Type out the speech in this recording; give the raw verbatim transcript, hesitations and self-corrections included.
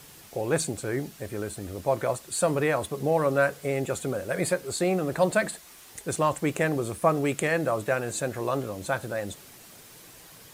or listen to, if you're listening to the podcast, somebody else. But more on that in just a minute. Let me set the scene and the context. This last weekend was a fun weekend. I was down in central London on Saturday and